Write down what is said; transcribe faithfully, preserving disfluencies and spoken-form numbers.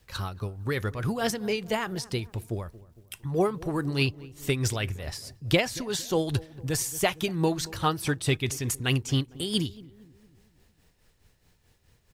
Congo River. But who hasn't made that mistake before? More importantly, things like this. Guess who has sold the second most concert tickets since nineteen eighty?